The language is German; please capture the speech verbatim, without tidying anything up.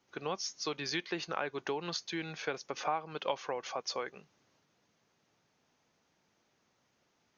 genutzt, so die südlichen Algodones-Dünen für das Befahren mit Offroad-Fahrzeugen.